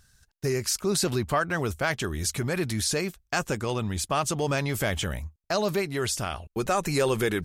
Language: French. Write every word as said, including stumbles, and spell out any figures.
They exclusively partner with factories committed to safe, ethical, and responsible manufacturing. Elevate your style without the elevated